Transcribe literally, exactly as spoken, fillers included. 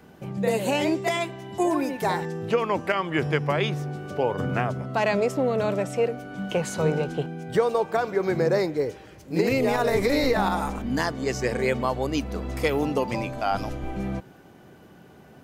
de gente única. Yo no cambio este país por nada. Para mí es un honor decir que soy de aquí. Yo no cambio mi merengue, ni, ni mi alegría. Nadie se ríe más bonito que un dominicano.